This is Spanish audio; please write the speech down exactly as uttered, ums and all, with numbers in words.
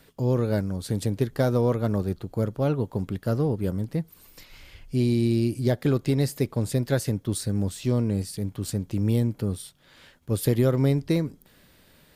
órganos, en sentir cada órgano de tu cuerpo, algo complicado, obviamente. Y ya que lo tienes, te concentras en tus emociones, en tus sentimientos. Posteriormente,